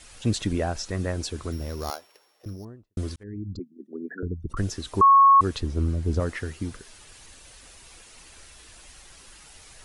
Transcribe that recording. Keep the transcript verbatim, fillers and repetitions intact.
questions to be asked and answered when they arrived, and Warrington was very indignant when he heard of the prince's favoritism of his archer Hubert.